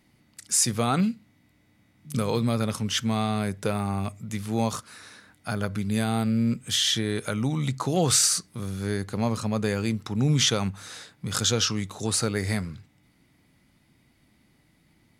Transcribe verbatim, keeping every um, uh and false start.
סיוון, לא, עוד מעט אנחנו נשמע את הדיווח על הבניין שעלול לקרוס, וכמה וכמה דיירים פונו משם מחשש שהוא יקרוס עליהם.